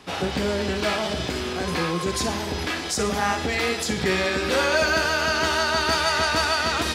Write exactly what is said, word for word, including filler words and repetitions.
The girl you love and hold you tight, so happy together.